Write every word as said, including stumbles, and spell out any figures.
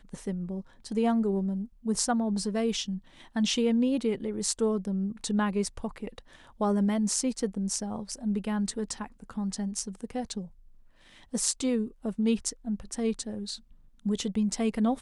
the thimble to the younger woman with some observation, and she immediately restored them to Maggie's pocket, while the men seated themselves and began to attack the contents of the kettle. A stew of meat and potatoes, which had been taken off